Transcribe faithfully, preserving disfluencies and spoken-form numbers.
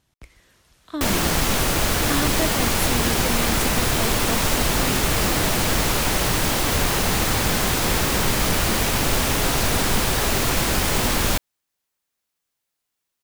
Ond, a byddet ti'n ei gwneud y bobl dros y gwaith?